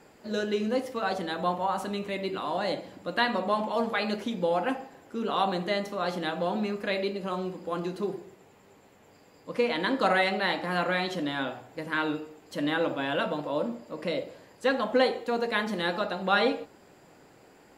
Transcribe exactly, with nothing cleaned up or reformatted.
lơ liên đấy phơi ai chả bóng bóng sẽ miếng credit lỏ ấy, và tay mà bóng bóng vay nó keyboard á, cứ lỏ maintain phơi ai chả bóng miếng credit trong con YouTube. Ok, anh nắng có rank này, cái rank channel, cái thằng channel là về là bóng bóng. Ok, rất complete cho tất cả channel có tặng bảy.